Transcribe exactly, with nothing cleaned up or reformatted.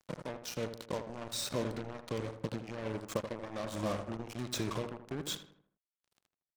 Odszedł od nas ordynator oddziału, fachowa nazwa gruźlicy i chorób płuc.